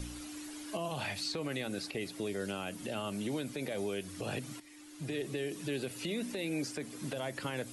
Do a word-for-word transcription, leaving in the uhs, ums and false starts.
Oh, I have so many on this case, believe it or not. Um, you wouldn't think I would, but there, there, there's a few things that, that I kind of